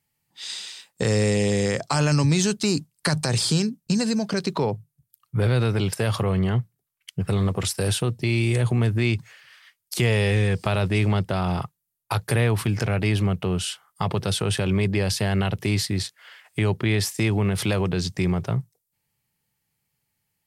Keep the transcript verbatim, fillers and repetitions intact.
Ε, αλλά νομίζω ότι καταρχήν είναι δημοκρατικό. Βέβαια τα τελευταία χρόνια ήθελα να προσθέσω ότι έχουμε δει και παραδείγματα ακραίου φιλτραρίσματος από τα social media σε αναρτήσεις οι οποίες θίγουν φλέγοντα ζητήματα.